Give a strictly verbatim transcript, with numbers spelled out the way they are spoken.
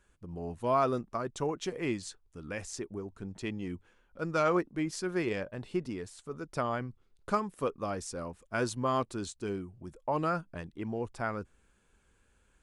The more violent thy torture is, the less it will continue, and though it be severe and hideous for the time, comfort thyself as martyrs do, with honour and immortality.